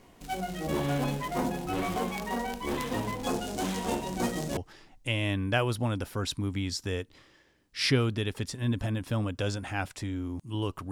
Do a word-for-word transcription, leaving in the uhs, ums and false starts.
And that was one of the first movies that showed that if it's an independent film, it doesn't have to look